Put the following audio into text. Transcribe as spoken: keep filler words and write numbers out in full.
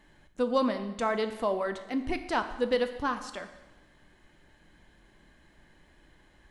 The woman darted forward and picked up the bit of plaster.